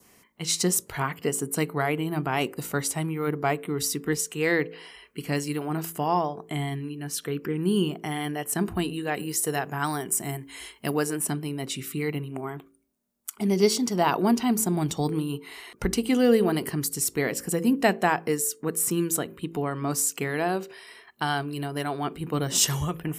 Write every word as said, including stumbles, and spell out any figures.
It's just practice. It's like riding a bike. The first time you rode a bike, you were super scared because you didn't want to fall and, you know, scrape your knee. And at some point you got used to that balance and it wasn't something that you feared anymore. In addition to that, one time someone told me, particularly when it comes to spirits, because I think that that is what seems like people are most scared of. Um, you know, they don't want people to show up and